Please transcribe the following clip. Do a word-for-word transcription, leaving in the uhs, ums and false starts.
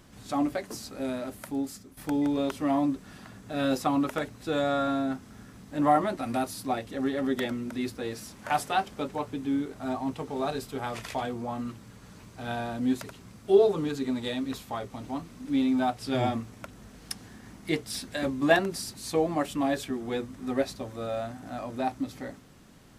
sound effects, uh, a full full uh, surround uh, sound effect uh, environment, and that's like every every game these days has that. But what we do uh, on top of that is to have five point one uh, music. All the music in the game is five point one, meaning that um, it uh, blends so much nicer with the rest of the uh, of the atmosphere.